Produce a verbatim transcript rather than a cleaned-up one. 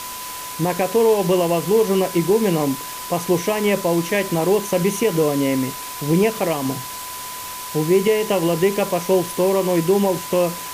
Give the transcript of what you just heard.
на которого было возложено игуменом послушание поучать народ собеседованиями вне храма. Увидя это, владыка пошел в сторону и думал, что